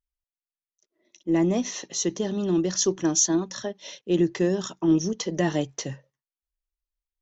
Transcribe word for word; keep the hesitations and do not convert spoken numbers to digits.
La nef se termine en berceau plein cintre et le chœur en voûte d'arête.